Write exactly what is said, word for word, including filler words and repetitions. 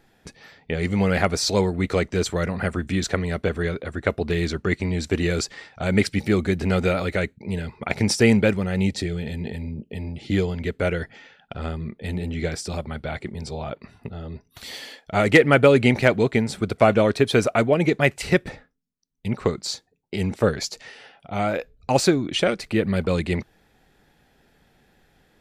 You know, even when I have a slower week like this, where I don't have reviews coming up every every couple of days or breaking news videos, uh, it makes me feel good to know that like I, you know, I can stay in bed when I need to and and and heal and get better. Um, and, and you guys still have my back. It means a lot. Um, uh, Get in My Belly, Game Cat Wilkins with the five dollar tip says, I want to get my tip in quotes in first. Uh, also shout out to Get in My Belly Game